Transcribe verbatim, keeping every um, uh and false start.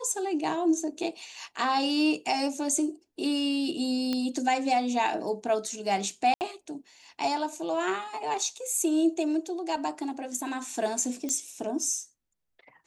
nossa, legal, não sei o quê. Aí, aí eu falei assim, e, e tu vai viajar ou para outros lugares perto? Aí ela falou, ah, eu acho que sim, tem muito lugar bacana para visitar na França. Eu fiquei assim, França?